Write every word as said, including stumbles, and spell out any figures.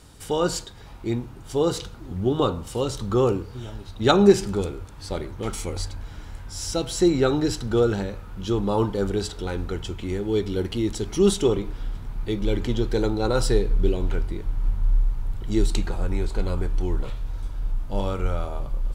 first in first woman, first girl, youngest, youngest girl, sorry, not first, सबसे youngest girl है जो mount Everest climb कर चुकी है. वो एक लड़की, इट्स अ ट्रू स्टोरी, एक लड़की जो तेलंगाना से बिलोंग करती है. ये उसकी कहानी है, उसका नाम है पूर्णा. और